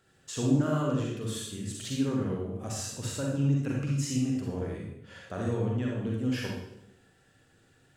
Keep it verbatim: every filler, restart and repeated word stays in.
sounáležitosti s přírodou a s ostatními trpícími tvory. Tady ho hodně ovlivnil šok.